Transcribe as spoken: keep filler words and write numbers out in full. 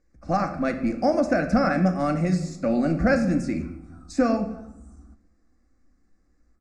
The clock might be almost out of time on his stolen presidency. So